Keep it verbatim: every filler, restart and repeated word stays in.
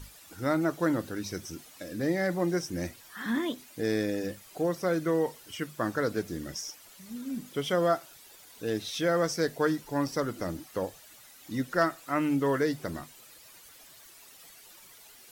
不安な恋のトリセツ、恋愛本ですね。はい。えー、高裁堂出版から出ています。うん、著者は、えー、幸せ恋コンサルタント、ゆか&レイタマ。